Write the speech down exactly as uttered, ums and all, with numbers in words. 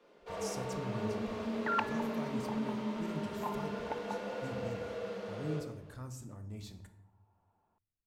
That sets Marines apart. Without fighting spirit, we don't just fight wars. We win. Marines are the constant our nation